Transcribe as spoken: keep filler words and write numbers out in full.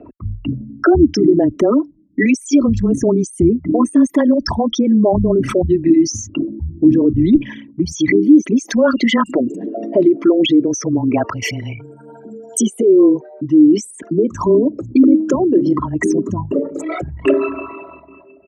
Comme tous les matins, Lucie rejoint son lycée en s'installant tranquillement dans le fond du bus. Aujourd'hui, Lucie révise l'histoire du Japon. Elle est plongée dans son manga préféré. Tisséo, bus, métro, il est temps de vivre avec son temps.